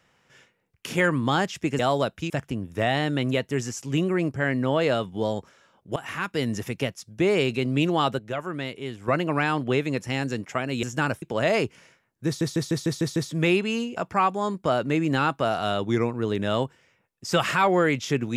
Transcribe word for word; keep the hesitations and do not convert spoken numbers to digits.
care much because all what people affecting them, and yet there's this lingering paranoia of, well, what happens if it gets big? And meanwhile, the government is running around waving its hands and trying to, it's not a people, hey, this, this, this, this, this, this, this may be a problem, but maybe not, but uh, we don't really know. So how worried should we